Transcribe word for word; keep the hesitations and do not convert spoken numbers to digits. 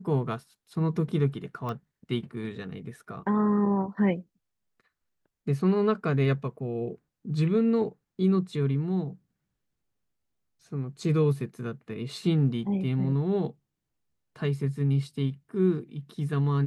考がその時々で変わっていくじゃないですか。ああ、はい。で、その中でやっぱこう、自分の命よりも、その地動説だったり真理っていうはいはい。ものを大切にしていく生き様